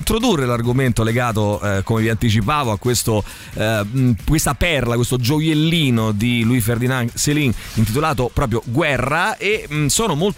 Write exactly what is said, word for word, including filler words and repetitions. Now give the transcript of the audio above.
introdurre l'argomento legato, eh, come vi anticipavo, a questo eh, questa perla, questo gioiellino di Louis Ferdinand Céline intitolato proprio Guerra, e mh, sono molto